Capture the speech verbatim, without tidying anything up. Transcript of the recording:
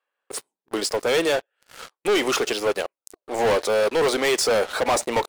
были столкновения, ну и вышло через два дня. Вот. Ну, разумеется, Хамас не мог